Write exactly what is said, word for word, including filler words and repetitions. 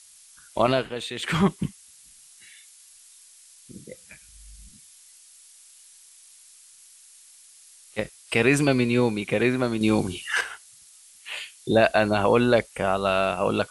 وانا اغششكم. ك- كاريزما من يومي، كاريزما من يومي. لا انا هقول لك على هقول لك